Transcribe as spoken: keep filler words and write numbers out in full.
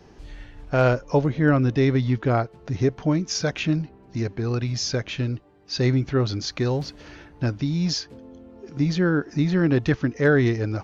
Uh, over here on the Deva, you've got the hit points section, the abilities section, saving throws and skills. Now these these are these are in a different area in the